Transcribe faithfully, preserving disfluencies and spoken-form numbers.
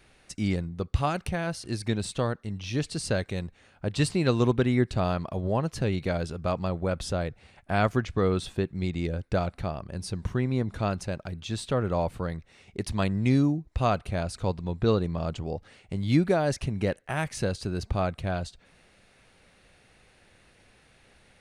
Ian. The podcast is going to start in just a second. I just need a little bit of your time. I want to tell you guys about my website, average bros fit media dot com, and some premium content I just started offering. It's my new podcast called The Mobility Module, and you guys can get access to this podcast